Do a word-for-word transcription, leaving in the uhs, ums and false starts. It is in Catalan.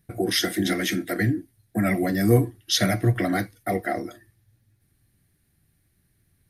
la cursa fins a l'Ajuntament, on el guanyador serà proclamat alcalde.